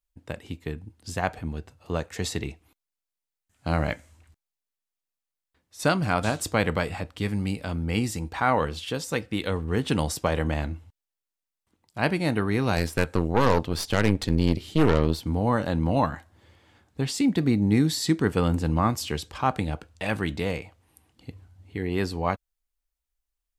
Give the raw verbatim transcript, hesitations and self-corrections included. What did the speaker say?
that he could zap him with electricity. All right. Somehow that spider bite had given me amazing powers, just like the original Spider-Man. I began to realize that the world was starting to need heroes more and more. There seemed to be new supervillains and monsters popping up every day. Here he is watching.